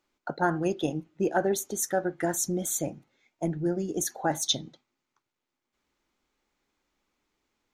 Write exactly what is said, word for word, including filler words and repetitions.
Upon waking, the others discover Gus missing, and Willie is questioned.